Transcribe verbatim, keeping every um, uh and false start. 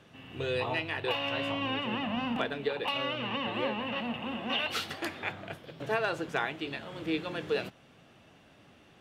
มือง่ายๆด้วยใช้สองมือไปตั้งเยอะเด็กถ้าเราศึกษาจริงๆเนี่ยบางทีก็ไม่เปลือง